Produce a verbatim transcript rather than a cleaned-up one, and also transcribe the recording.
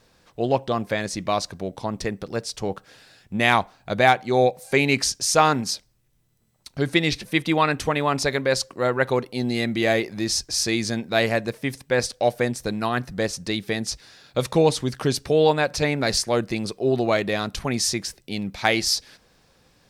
or Locked On Fantasy Basketball content. But let's talk now about your Phoenix Suns, who finished fifty-one and twenty-one, second best record in the N B A this season. They had the fifth best offense, the ninth best defense. Of course, with Chris Paul on that team, they slowed things all the way down, twenty-sixth in pace.